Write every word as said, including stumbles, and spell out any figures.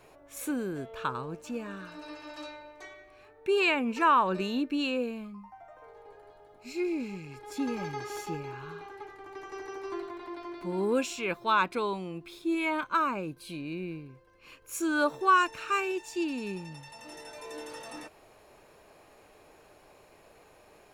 似陶家，遍绕篱边日渐斜。不是花中偏爱菊，此花开尽